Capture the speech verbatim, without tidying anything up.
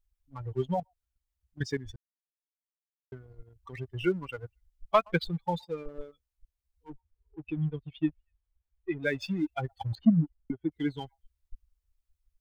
malheureusement. Mais c'est nécessaire. Euh, quand j'étais jeune, moi j'avais pas de personnes trans euh, au- auxquelles m'identifier. Et là ici, avec Transkin, le fait que les enfants